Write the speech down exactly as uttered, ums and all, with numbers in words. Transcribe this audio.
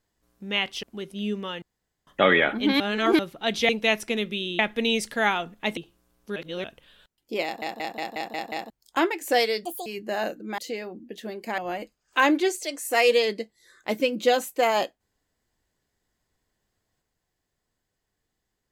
match with Yuma. Oh, yeah. In mm-hmm. honor of a I think that's going to be Japanese crowd. I think really good. Yeah, yeah, yeah, yeah, yeah. I'm excited to see the, the match too between Kai and White. I'm just excited. I think just that